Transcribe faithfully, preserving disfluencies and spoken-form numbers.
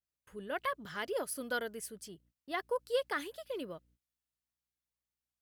ଫୁଲଟା ଭାରି ଅସୁନ୍ଦର ଦିଶୁଚି । ୟାକୁ କିଏ କାହିଁକି କିଣିବ?